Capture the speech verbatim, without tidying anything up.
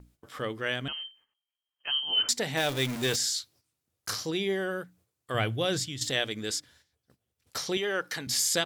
programming. I'm used to having this clear, or I was used to having this clear conceptual